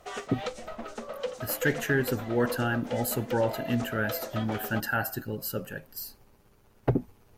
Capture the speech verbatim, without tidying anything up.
The strictures of wartime also brought an interest in more fantastical subjects.